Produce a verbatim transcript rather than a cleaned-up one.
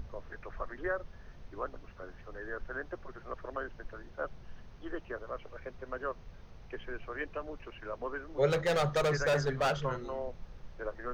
conflicto familiar, y bueno, nos pareció una idea excelente porque es una forma de descentralizar y de que además una gente mayor que se desorienta mucho si la mueves mucho, no de la